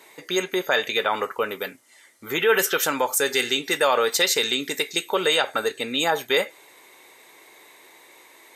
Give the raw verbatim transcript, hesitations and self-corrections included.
PLP ফাইলটিকে download করে নেবেন। ভিডিও ডেসক্রিপশন বক্সে যে লিঙ্কটি দেওয়া রয়েছে সেই লিঙ্কটিতে ক্লিক করলেই আপনাদেরকে নিয়ে আসবে